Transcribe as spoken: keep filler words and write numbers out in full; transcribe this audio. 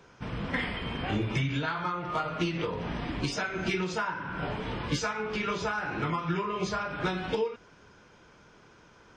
Hindi lamang partido, isang kilusan, isang kilusan na maglulungsad ng tulong